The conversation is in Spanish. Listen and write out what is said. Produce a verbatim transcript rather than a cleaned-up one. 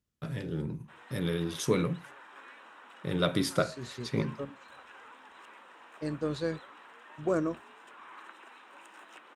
en, en el suelo, en la pista. Sí, sí. Sí. Entonces, entonces, bueno,